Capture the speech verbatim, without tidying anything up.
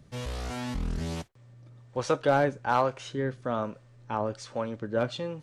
What's up guys, Alex here from Alex twenty Productions.